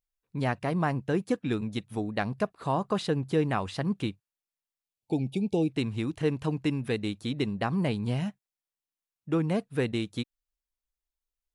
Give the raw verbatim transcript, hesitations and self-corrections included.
Nhà cái mang tới chất lượng dịch vụ đẳng cấp khó có sân chơi nào sánh kịp. Cùng chúng tôi tìm hiểu thêm thông tin về địa chỉ đình đám này nhé. Đôi nét về địa chỉ